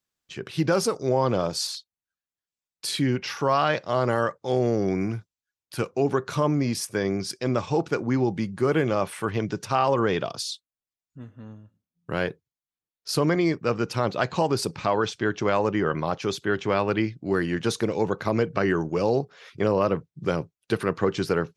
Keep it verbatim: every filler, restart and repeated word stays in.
He doesn't want us to try on our own to overcome these things in the hope that we will be good enough for him to tolerate us. Mm-hmm. Right? So many of the times, I call this a power spirituality or a macho spirituality, where you're just going to overcome it by your will. You know, a lot of the different approaches that are